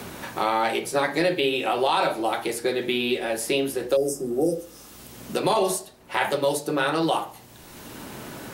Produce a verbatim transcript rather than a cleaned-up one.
Uh, it's not going to be a lot of luck. It's going to be, uh, seems that those who work the most have the most amount of luck.